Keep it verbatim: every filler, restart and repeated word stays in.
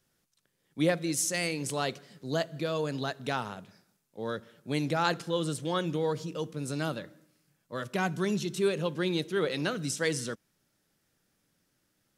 We have these sayings like, let go and let God. Or when God closes one door, he opens another. Or if God brings you to it, he'll bring you through it. And none of these phrases are